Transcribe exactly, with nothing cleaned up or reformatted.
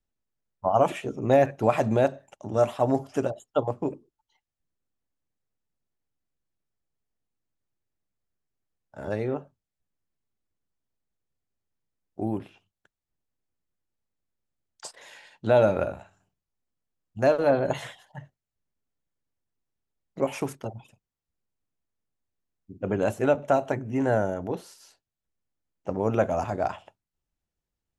ما اعرفش، مات واحد، مات الله يرحمه طلع سببه. ايوه. قول. لا لا لا لا لا لا. روح شوف طبعا. طب الاسئله بتاعتك دي انا بص. طب اقول لك على حاجه احلى.